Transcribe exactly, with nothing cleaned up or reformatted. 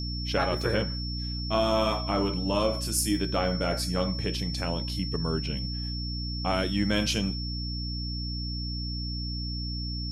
Shout Happy out to him. him. Uh, I would love to see the Diamondbacks' young pitching talent keep emerging. Uh, you mentioned